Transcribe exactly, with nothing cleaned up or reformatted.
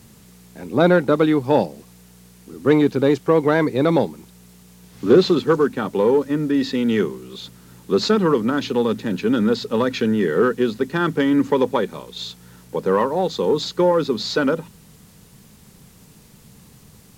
and Leonard W. Hall. We'll bring you today's program in a moment. This is Herbert Kaplow, N B C News. The center of national attention in this election year is the campaign for the White House. But there are also scores of Senate,